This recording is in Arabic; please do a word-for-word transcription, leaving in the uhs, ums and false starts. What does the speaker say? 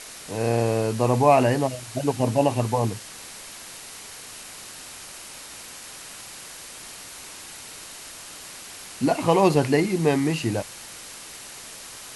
آه، ضربوه على عينه، قالوا خربانه خربانه. لا خلاص هتلاقيه م- مشي لا.